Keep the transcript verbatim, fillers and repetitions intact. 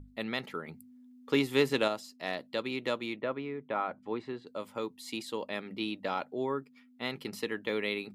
and mentoring, please visit us at w w w dot voices of hope cecil m d dot org and consider donating